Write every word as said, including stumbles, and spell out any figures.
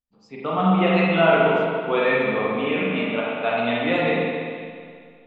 Si toman viajes largos, pueden dormir mientras están en el viaje.